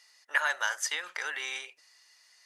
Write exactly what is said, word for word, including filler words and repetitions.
Nó hơi mệt xíu, kiểu đi